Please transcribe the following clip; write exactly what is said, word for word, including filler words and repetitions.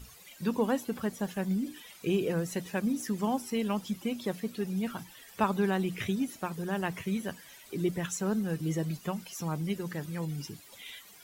Donc on reste près de sa famille, et euh, cette famille, souvent, c'est l'entité qui a fait tenir par-delà les crises, par-delà la crise, les personnes, les habitants qui sont amenés donc à venir au musée.